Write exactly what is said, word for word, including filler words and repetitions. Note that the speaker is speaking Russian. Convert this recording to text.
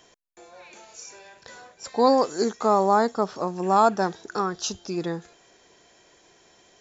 сколько лайков влада а четыре